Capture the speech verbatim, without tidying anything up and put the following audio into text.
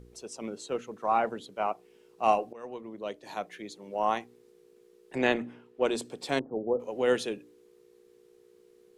to some of the social drivers about uh, where would we like to have trees and why. And then what is potential, wh where is it